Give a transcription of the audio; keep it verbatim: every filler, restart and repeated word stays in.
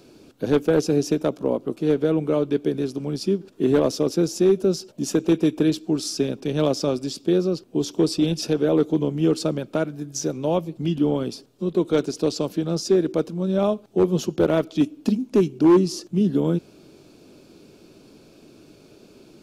Refere-se à receita própria, o que revela um grau de dependência do município em relação às receitas de setenta e três por cento. Em relação às despesas, os quocientes revelam economia orçamentária de dezenove milhões. No tocante à situação financeira e patrimonial, houve um superávit de trinta e dois milhões.